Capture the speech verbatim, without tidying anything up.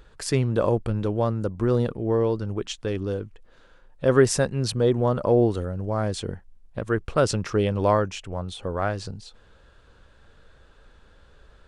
seemed to open to one the brilliant world in which they lived. Every sentence made one older and wiser. Every pleasantry enlarged one's horizons.